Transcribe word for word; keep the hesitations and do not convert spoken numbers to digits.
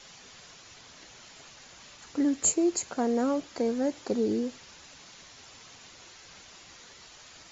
включить канал тв три